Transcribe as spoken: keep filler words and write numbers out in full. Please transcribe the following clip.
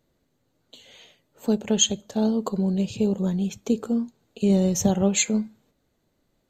Fue proyectado como un eje urbanístico y de desarrollo